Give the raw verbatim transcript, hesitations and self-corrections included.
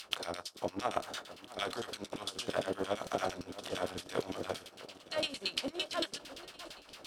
om a group in the area and yeah, deal with it. Daisy, can you tell us